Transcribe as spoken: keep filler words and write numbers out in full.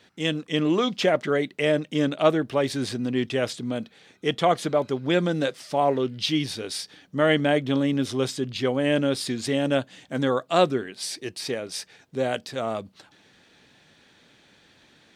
In in Luke chapter eight and in other places in the New Testament, it talks about the women that followed Jesus. Mary Magdalene is listed, Joanna, Susanna, and there are others, it says, that uh,